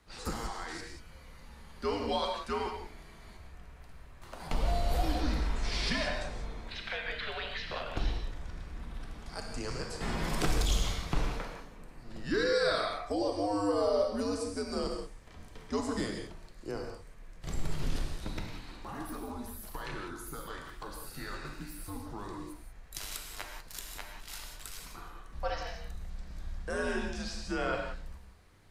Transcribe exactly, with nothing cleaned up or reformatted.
Don't walk, don't. Holy shit! It's perfect for wing spots. God damn it. Yeah! A whole lot more uh, realistic than the Gopher game. Yeah. Why are there always spiders that like are scared? Like, they're so gross. What is it? Uh, just uh,